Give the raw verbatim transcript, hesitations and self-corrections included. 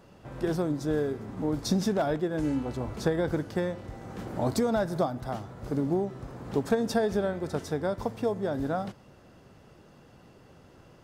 그래서 이제 뭐 진실을 알게 되는 거죠. 제가 그렇게 어, 뛰어나지도 않다. 그리고 또 프랜차이즈라는 것 자체가 커피업이 아니라